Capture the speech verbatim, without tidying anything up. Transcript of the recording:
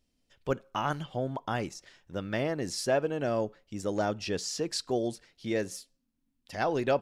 But on home ice, the man is seven and oh. He's allowed just six goals. He has tallied up